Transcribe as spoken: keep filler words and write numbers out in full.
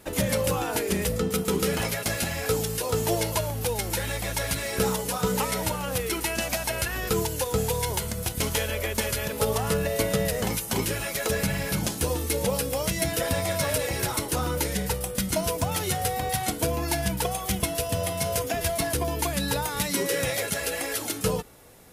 que yo baje. Tú tienes que tener un bombo, un bombo. Tienes que tener aguaje, aguaje. Tú tienes que tener un bombo. Tú tienes que tener modales. Tú tienes que tener un bombo, bombo, yeah. Tienes que tener aguaje, bombo, yeah. Ponle bombo, que yo le pongo el like. Tú tienes que tener un bombo.